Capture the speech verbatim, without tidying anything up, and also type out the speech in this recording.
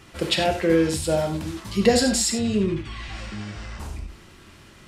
The chapter is, um, he doesn't seem